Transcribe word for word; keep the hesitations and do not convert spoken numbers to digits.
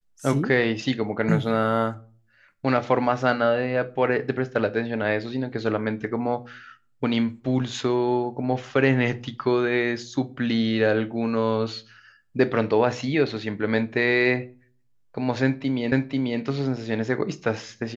Ok, ¿sí? sí, como que no es una, una forma sana de, apore- de prestarle atención a eso, sino que solamente como un impulso como frenético de suplir algunos de pronto vacíos o simplemente como sentimientos o sensaciones egoístas.